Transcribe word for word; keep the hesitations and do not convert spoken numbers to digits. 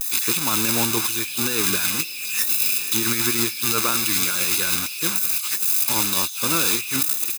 Benim annem on dokuz yaşında evlenmiş. yirmi bir yaşında ben dünyaya gelmişim. Ondan sonra eşim